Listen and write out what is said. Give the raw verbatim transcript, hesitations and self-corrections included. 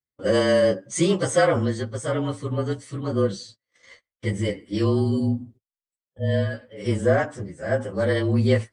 Uh, sim, passaram, mas passaram a formador de formadores. Quer dizer, eu. Uh, exato, exato. Agora o I F